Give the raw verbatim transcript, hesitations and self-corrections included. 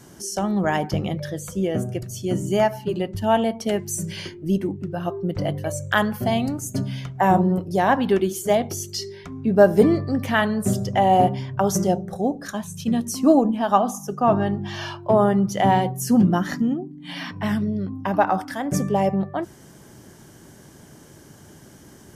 Songwriting interessierst, gibt es hier sehr viele tolle Tipps, wie du überhaupt mit etwas anfängst, ähm, ja, wie du dich selbst überwinden kannst, äh, aus der Prokrastination herauszukommen und äh, zu machen, ähm, aber auch dran zu bleiben und